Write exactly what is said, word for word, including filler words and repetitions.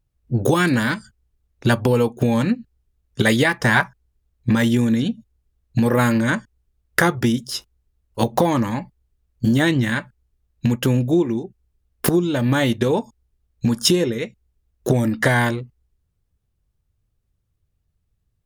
gwana, labolo kwon, layata, mayuni, muranga, kabic, okono, nyanya, mutungulu, pul lamaido, mucele, kwon kal.